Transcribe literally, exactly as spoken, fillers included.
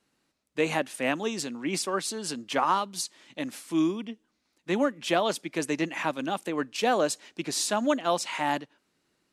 They had families and resources and jobs and food. They weren't jealous because they didn't have enough. They were jealous because someone else had